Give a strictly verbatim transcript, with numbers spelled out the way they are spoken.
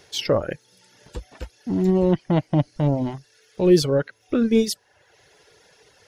Let's try. Please work. Please.